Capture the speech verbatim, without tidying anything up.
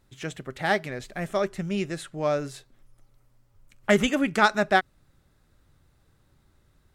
He's just a protagonist. And I felt like, to me, this was... I think if we'd gotten that back